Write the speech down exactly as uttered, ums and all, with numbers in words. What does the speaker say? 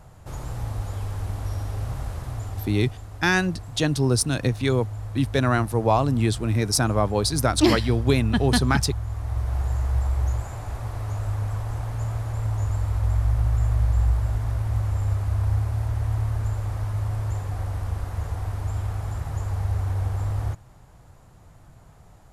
for you. And gentle listener, if you're you've been around for a while and you just want to hear the sound of our voices, that's great. You'll win automatic.